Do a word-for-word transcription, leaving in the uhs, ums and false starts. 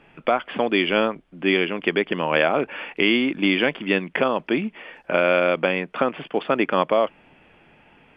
parc sont des gens des régions de Québec et Montréal. Et les gens qui viennent camper, euh, ben trente-six pour cent des campeurs